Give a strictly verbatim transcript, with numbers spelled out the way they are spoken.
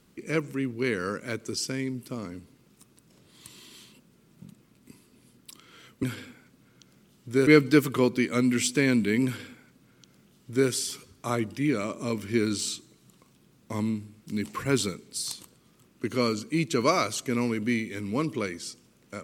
everywhere at the same time. We have difficulty understanding this idea of his omnipresence, because each of us can only be in one place at